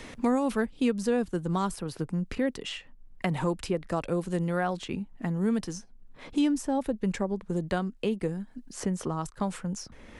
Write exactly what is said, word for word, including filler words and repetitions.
Moreover, he observed that the master was looking peartish, and hoped he had got over the neuralgia and rheumatism. He himself had been troubled with a dumb ague since last conference.